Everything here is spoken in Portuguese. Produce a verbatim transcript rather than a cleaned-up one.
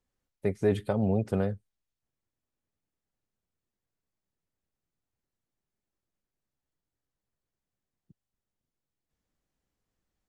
Tem que se dedicar muito, né?